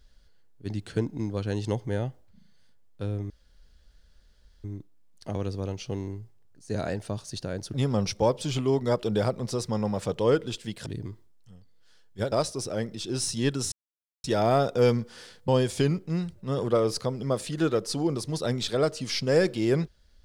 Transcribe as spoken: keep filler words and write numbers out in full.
Wenn die könnten, wahrscheinlich noch mehr. Ähm, aber das war dann schon sehr einfach, sich da einzuleben. Hier haben wir einen Sportpsychologen gehabt und der hat uns das mal nochmal verdeutlicht, wie Leben. Ja, das das eigentlich ist, jedes Jahr ähm, neu finden, ne, oder es kommen immer viele dazu und das muss eigentlich relativ schnell gehen.